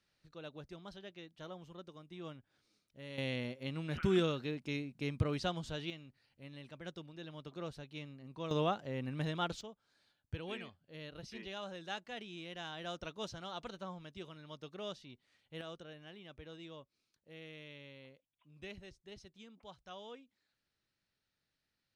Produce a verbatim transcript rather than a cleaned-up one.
con la cuestión, más allá que charlamos un rato contigo en, eh, en un estudio que, que, que improvisamos allí en, en el Campeonato Mundial de Motocross aquí en, en Córdoba, en el mes de marzo, pero bueno, sí, eh, recién sí. llegabas del Dakar y era, era otra cosa, ¿no? Aparte estábamos metidos con el motocross y era otra adrenalina, pero digo, eh, desde, desde ese tiempo hasta hoy,